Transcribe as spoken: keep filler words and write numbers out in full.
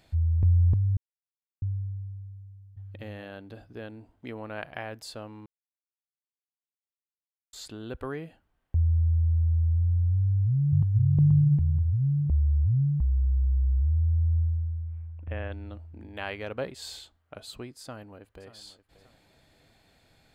And then you want to add some slippery. And now you got a bass, a sweet sine wave bass.